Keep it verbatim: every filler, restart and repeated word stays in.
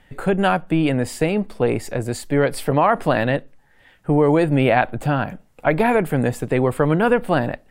could not be in the same place as the spirits from our planet who were with me at the time. I gathered from this that they were from another planet,